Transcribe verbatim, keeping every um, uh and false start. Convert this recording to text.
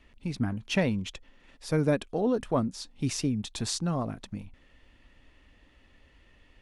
His manner changed, so that all at once he seemed to snarl at me.